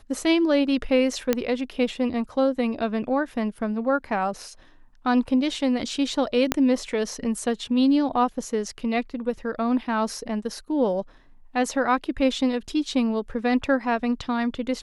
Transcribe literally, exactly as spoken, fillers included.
The same lady pays for the education and clothing of an orphan from the workhouse, on condition that she shall aid the mistress in such menial offices connected with her own house and the school, as her occupation of teaching will prevent her having time to discharge